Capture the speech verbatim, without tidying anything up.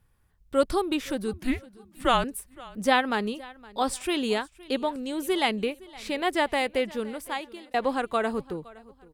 প্রথম বিশ্বযুদ্ধে France, Germany, Australia এবং নিউজিল্যান্ডে সেনা যাতায়াতের জন্য সাইকেল ব্যবহার করা হত।